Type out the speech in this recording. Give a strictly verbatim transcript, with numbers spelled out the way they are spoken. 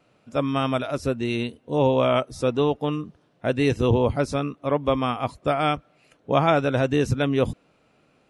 തമ്മാം അൽ അസദി വഹുവ സദൂഖുൻ ഹദീസുഹു ഹസൻ റബ്ബമാ അഖ്തഅ വഹാദൽ ഹദീസ് ലം യുഖ്ത